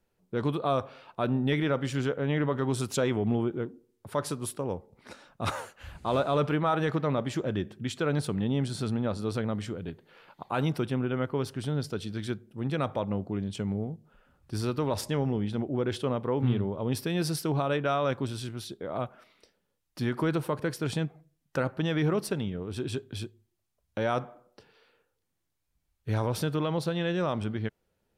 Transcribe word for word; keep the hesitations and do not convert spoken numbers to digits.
Jako to, a, a někdy napíšu, že někdy pak jako se třeba i omluvit. A fakt se to stalo. A, ale, ale primárně jako tam napíšu edit. Když teda něco měním, že se změnila situace, tak napíšu edit. A ani to těm lidem jako ve skutečnosti nestačí, takže oni tě napadnou kvůli něčemu, ty se za to vlastně omluvíš, nebo uvedeš to na pravou míru hmm. a oni stejně se s tou hádají dál, jako že jsi prostě, a ty, jako je to fakt tak strašně trapně vyhrocený, jo? Že, že, že, a já, já vlastně tohle moc ani nedělám, že bych